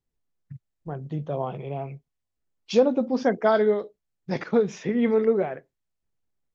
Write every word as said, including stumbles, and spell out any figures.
Maldita vaina, Irán. Yo no te puse a cargo de conseguirme un lugar.